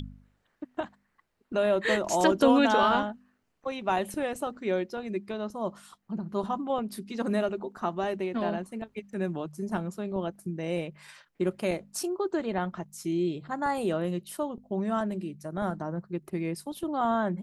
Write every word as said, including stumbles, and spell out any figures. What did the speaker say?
너의 어떤 진짜 너무 좋아. 어조나 이 말투에서 그 열정이 느껴져서 아, 나도 한번 죽기 전에라도 꼭 가봐야 어, 되겠다라는 생각이 드는 멋진 장소인 것 같은데 이렇게 친구들이랑 같이 하나의 여행의 추억을 공유하는 게 있잖아. 나는 그게 되게 소중한